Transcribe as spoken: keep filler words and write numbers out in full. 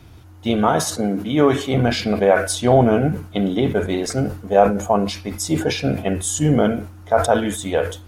Die meisten biochemischen Reaktionen in Lebewesen werden von spezifischen Enzymen katalysiert.